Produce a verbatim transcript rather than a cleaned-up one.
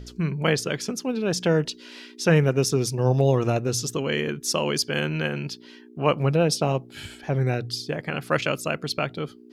hmm, wait a sec, since when did I start saying that this is normal or that this is the way it's always been? And what when did I stop having that yeah kind of fresh outside perspective?